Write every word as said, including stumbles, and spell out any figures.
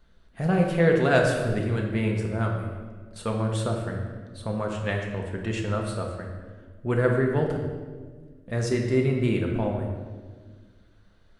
Had I cared less for the human beings about me, so much suffering, so much national tradition of suffering, would have revolted, as it did indeed appall me.